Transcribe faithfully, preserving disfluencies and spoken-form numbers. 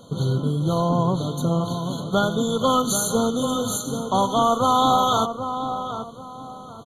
خیلی یادم ولی غصه نیست آقا رفت